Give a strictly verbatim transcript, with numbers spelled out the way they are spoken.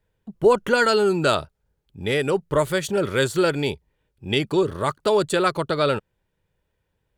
పోట్లాడాలనుందా? నేను ప్రొఫెషనల్ రెజ్లర్ని! నీకు రక్తం వచ్చేలా కొట్టగలను.